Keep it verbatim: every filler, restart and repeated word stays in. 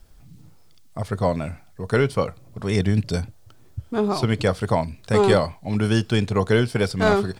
afrikaner råkar ut för. Och då är du inte Jaha. så mycket afrikan, tänker ja. jag. Om du är vit och inte råkar ut för det som ja. är afrikan.